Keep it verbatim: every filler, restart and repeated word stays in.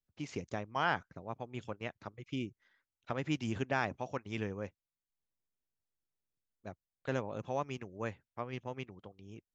พี่เสียใจมากแต่ว่าเพราะมีคนเนี้ยทำให้พี่ทำให้พี่ดีขึ้นได้เพราะคนนี้เลยเว้ยแบบก็เลยบอกเออเพราะว่ามีหนูเว้ยเพราะมีเพราะมีหนูตรงนี้